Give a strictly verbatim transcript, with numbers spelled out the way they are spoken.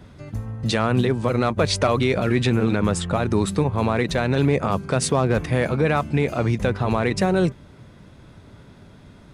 जान ले वरना पछताओगे ओरिजिनल। नमस्कार दोस्तों, हमारे चैनल में आपका स्वागत है। अगर आपने अभी तक हमारे चैनल